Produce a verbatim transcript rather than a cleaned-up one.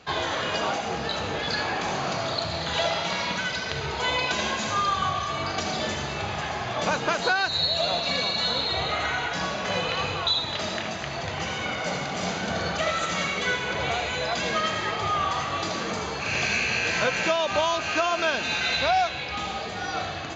Pass, pass, pass! Let's go, ball's coming! Go!